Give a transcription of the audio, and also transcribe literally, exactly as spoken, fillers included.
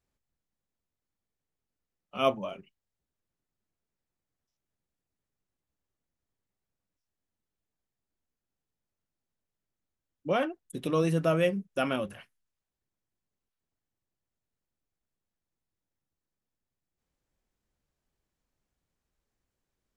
Ah, bueno. Bueno, si tú lo dices está bien, dame otra.